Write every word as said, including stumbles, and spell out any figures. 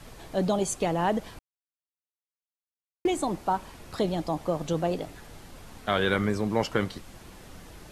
dans l'escalade. Ne plaisante pas, prévient encore Joe Biden. Alors il y a la Maison Blanche quand même qui